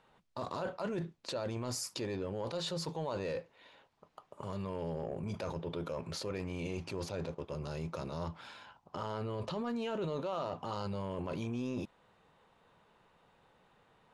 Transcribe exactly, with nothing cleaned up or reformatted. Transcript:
あ、ああるっちゃありますけれども、私はそこまで、あの、見たことというか、それに影響されたことはないかな。あの、たまにあるのが、あの、まあ、移民